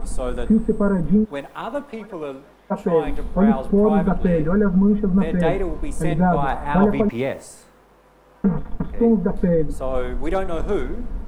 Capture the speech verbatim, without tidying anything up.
So that fio separadinho. When other people are trying to browse privately, olha as manchas na their pele. Data will be sent by our V P S. Okay. So we don't know who,